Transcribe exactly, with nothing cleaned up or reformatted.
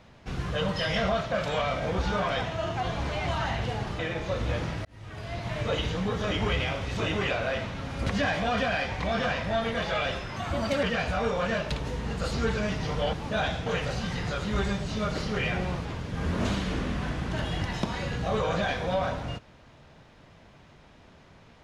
哎，我讲烟花干部啊，我不希望来，给你赚钱，这是全部做一位了，是做一位来来，下来摸下来，摸下来，摸边个下来，这边下来三位，我现在十四位真的上高，下来对十四十四位真起码十四位了，三位我下来摸下来。